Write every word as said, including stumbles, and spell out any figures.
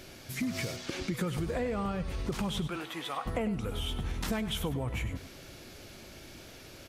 future, because with A I, the possibilities are endless. Thanks for watching.